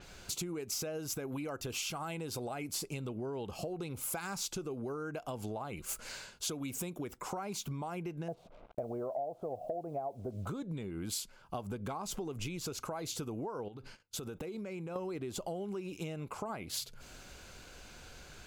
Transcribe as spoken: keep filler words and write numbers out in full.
two, it says that we are to shine as lights in the world, holding fast to the word of life. So we think with Christ-mindedness, and we are also holding out the good news of the gospel of Jesus Christ to the world so that they may know it is only in Christ